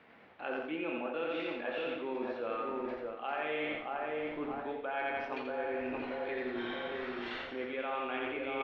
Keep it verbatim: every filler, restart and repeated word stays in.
As being a mother, being a mother goes, uh, I I could go back somewhere in till maybe around nineteen eighty.